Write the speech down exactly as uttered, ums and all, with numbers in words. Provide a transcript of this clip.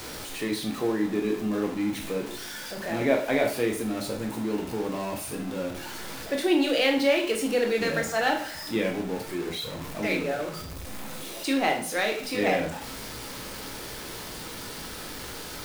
Chase and Corey did it in Myrtle Beach, but okay. I got I got faith in us. I think we'll be able to pull it off. And uh, between you and Jake, is he going to be there yeah. for setup? Yeah, we'll both be there. So I'll there you go. Two heads, right? Two yeah. heads.